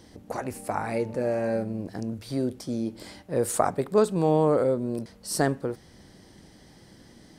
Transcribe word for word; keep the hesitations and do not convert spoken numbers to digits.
qualified um, and beauty uh, fabric. It was more um, simple.